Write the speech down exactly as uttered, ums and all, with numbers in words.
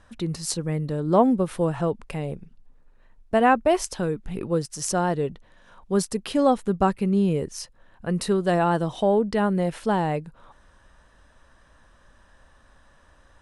into surrender long before help came. But our best hope, it was decided, was to kill off the buccaneers until they either hauled down their flag